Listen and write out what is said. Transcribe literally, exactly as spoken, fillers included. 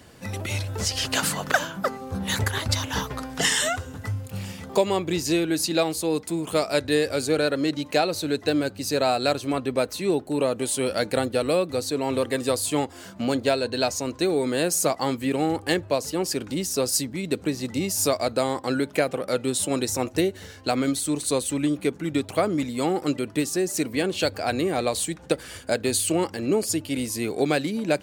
Comment briser le silence autour des horaires médicales? C'est le thème qui sera largement débattu au cours de ce grand dialogue. Selon l'Organisation mondiale de la santé, O M S, environ un patient sur dix subit des préjudices dans le cadre de soins de santé. La même source souligne que plus de trois millions de décès surviennent chaque année à la suite de soins non sécurisés. Au Mali, la